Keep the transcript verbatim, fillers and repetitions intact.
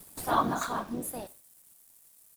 ซ้อมละครเพิ่งเสร็จ